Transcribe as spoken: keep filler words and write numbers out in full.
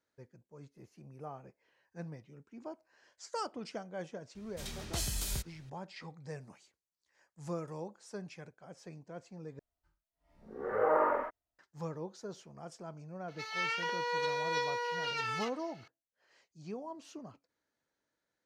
decât poziție similare în mediul privat, statul și angajații lui așadar își bat joc de noi. Vă rog să încercați să intrați în legătură. Vă rog să sunați la minunea de call center programare vaccinare. Vă rog! Eu am sunat.